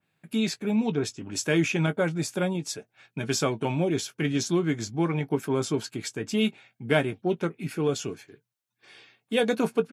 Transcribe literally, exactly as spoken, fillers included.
Какие искры мудрости, блистающие на каждой странице, написал Том Моррис в предисловии к сборнику философских статей «Гарри Поттер и философия». Я готов подписать